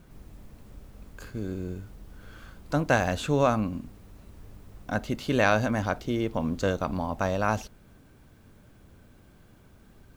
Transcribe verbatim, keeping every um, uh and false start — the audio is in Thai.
คือตั้งแต่ช่วงอาทิตย์ที่แล้วใช่ไหมครับที่ผมเจอกับหมอไปล่าสุด